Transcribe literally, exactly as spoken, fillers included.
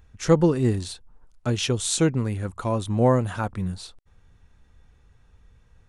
Trouble is, I shall certainly have caused more unhappiness.